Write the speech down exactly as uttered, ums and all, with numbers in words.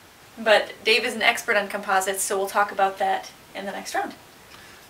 But Dave is an expert on composites, so we'll talk about that in the next round.